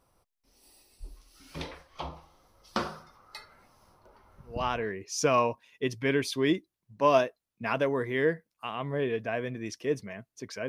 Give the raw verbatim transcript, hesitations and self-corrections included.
Lottery. So it's bittersweet, but now that we're here, I'm ready to dive into these kids, man. It's exciting.